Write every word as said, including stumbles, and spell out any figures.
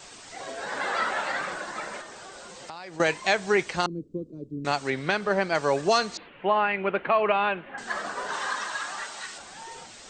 I've read every comic book. I do not remember him ever once flying with a coat on.